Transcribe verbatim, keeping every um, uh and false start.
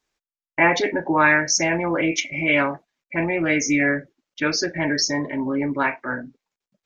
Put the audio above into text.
Adget McGuire, Samuel H. Hale, Henry Lazier, Joseph Henderson, and William Blackburn.